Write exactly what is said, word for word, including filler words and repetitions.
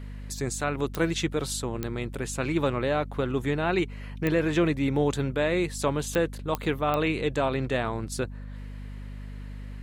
salvo tredici persone mentre salivano le acque alluvionali nelle regioni di Moreton Bay, Somerset, Lockyer Valley e Darling Downs.